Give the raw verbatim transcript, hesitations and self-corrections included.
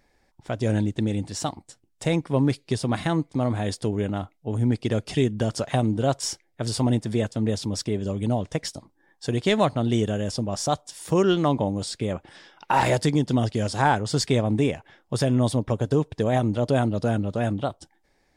för att göra den lite mer intressant. Tänk vad mycket som har hänt med de här historierna och hur mycket det har kryddats och ändrats eftersom man inte vet vem det är som har skrivit originaltexten. Så det kan ju vara någon lirare som bara satt full någon gång och skrev ah, jag tycker inte man ska göra så här, och så skrev han det. Och sen är det någon som har plockat upp det och ändrat och ändrat och ändrat och ändrat.